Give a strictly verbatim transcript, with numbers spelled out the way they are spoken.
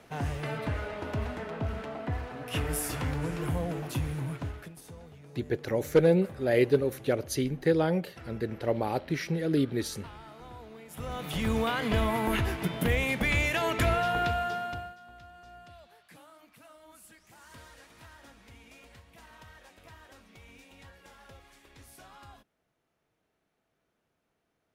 Die Betroffenen leiden oft jahrzehntelang an den traumatischen Erlebnissen.